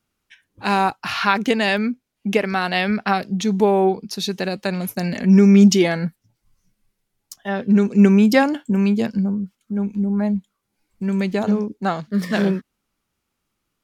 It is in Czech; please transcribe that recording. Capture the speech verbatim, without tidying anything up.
a Hagenem, Germánem a Jubou, což je teda tenhle ten Numidian. Uh, Numidian? Numidian? Num, num, numen, Numidian? No, nevím.